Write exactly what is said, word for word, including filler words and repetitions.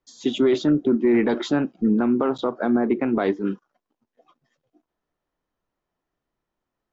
situation to the reduction in numbers of American bison.